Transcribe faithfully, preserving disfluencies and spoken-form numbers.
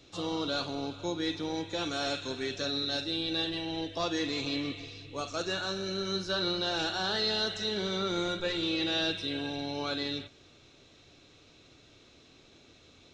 رسوله كبتوا كما كبت الذين من قبلهم وقد أنزلنا آيات بينات وللكافرين